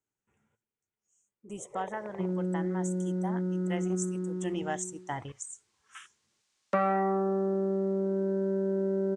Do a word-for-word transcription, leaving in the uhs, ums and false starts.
Disposa d'una important mesquita i tres instituts universitaris.